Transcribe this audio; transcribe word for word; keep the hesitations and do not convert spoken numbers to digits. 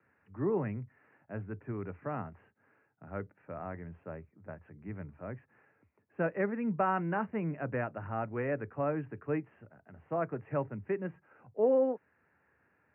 grueling as the Tour de France. I hope, for argument's sake, that's a given, folks. So everything bar nothing about the hardware, the clothes, the cleats, and a cyclist's health and fitness, all